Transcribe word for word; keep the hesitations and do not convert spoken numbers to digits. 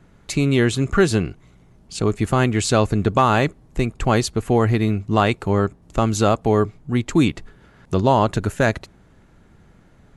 fifteen years in prison. So if you find yourself in Dubai, think twice before hitting like or thumbs up or retweet. The law took effect